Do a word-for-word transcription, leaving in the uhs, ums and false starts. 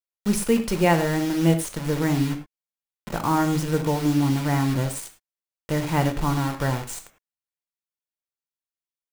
We sleep together in the midst of the ring, the arms of the golden one around us, their head upon our breast.